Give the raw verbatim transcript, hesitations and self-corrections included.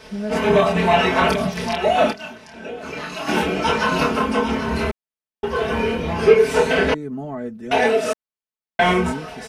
موعد